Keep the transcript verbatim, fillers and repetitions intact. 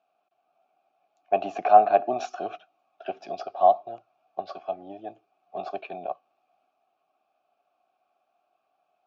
Wenn diese Krankheit uns trifft, trifft sie unsere Partner, unsere Familien, unsere Kinder.